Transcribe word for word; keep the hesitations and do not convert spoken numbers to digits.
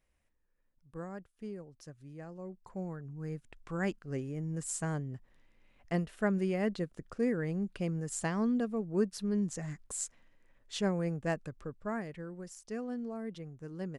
Broad fields of yellow corn waved brightly in the sun, and from the edge of the clearing came the sound of a woodsman's axe, showing that the proprietor was still enlarging the limits